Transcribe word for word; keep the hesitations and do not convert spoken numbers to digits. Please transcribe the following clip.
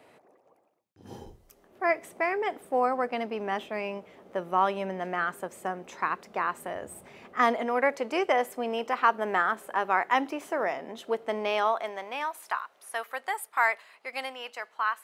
For experiment four, we're going to be measuring the volume and the mass of some trapped gases. And in order to do this, we need to have the mass of our empty syringe with the nail in the nail stop. So for this part, you're going to need your plastic